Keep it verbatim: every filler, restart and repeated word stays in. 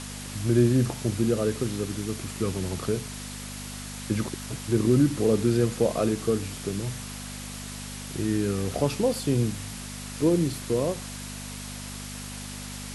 Je mets les livres qu'on devait lire à l'école, je les avais déjà tous lus avant de rentrer. Et du coup, j'ai relu pour la deuxième fois à l'école, justement. Et euh, franchement, c'est une bonne histoire.